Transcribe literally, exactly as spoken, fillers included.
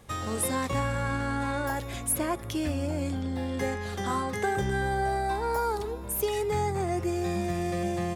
Uzanar sətgilli aldanım